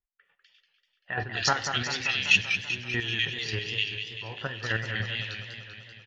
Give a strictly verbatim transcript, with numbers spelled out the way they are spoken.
As an approximation, we use a multivariate